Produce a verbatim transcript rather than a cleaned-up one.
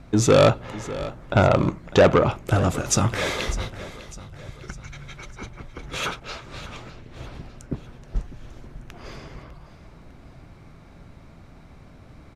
is uh, um, Deborah. I love that song.